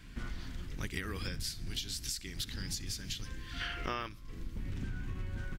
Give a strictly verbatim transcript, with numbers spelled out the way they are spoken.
like arrowheads, which is this game's currency essentially. Um,